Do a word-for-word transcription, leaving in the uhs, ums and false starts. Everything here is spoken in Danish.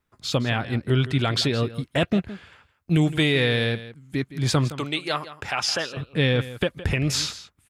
som er en øl, de lancerede i atten, nu vil, øh, vil ligesom donere per salg øh, fem pence